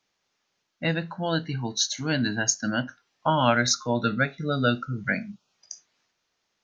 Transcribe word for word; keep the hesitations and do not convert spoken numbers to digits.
If equality holds true in this estimate, "R" is called a regular local ring.